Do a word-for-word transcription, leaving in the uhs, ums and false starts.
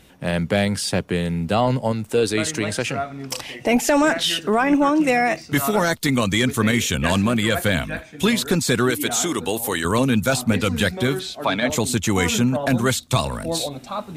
And banks have been down on Thursday's trading session. Thanks so much. Ryan Huang there. Before acting on the information on Money F M, please consider if it's suitable for your own investment objectives, financial situation, and risk tolerance.